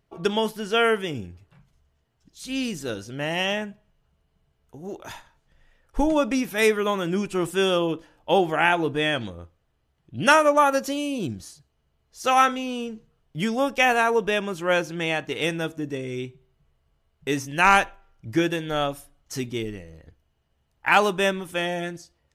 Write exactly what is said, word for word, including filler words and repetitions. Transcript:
the most deserving. Jesus, man. Who, who would be favored on a neutral field over Alabama? Not a lot of teams. So, I mean, you look at Alabama's resume at the end of the day, it's not good enough to get in. Alabama fans,